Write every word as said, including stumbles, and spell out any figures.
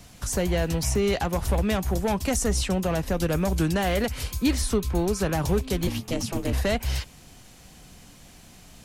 Versailles a annoncé avoir formé un pourvoi en cassation dans l'affaire de la mort de Nahel. Il s'oppose à la requalification des faits.